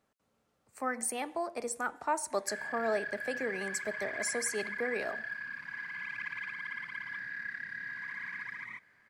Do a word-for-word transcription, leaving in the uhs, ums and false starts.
For example, it is not possible to correlate the figurines with their associated burial.